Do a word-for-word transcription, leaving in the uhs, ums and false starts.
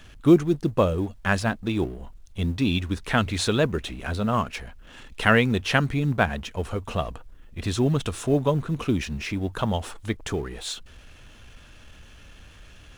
Good with the bow as at the oar, indeed with county celebrity as an archer, carrying the champion badge of her club, it is almost a foregone conclusion she will come off victorious.